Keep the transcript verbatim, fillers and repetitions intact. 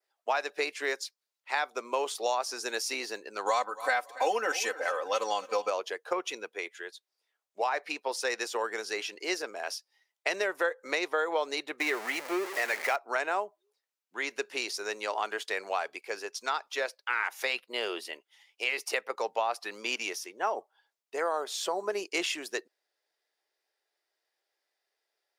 why the Patriots have the most losses in a season in the Robert Kraft ownership era, let alone Bill Belichick coaching the Patriots, why people say this organization is a mess, and there very, may very well need to be a reboot and a gut reno. Read the piece, and then you'll understand why. Because it's not just, ah, fake news and here's typical Boston mediacy. No, there are so many issues that